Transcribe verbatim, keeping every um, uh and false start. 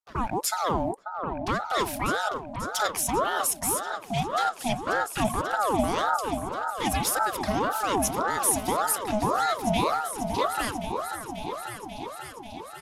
Two, don't be afraid to take some risks and don't have risks as a self-confidence for us, feels like a love,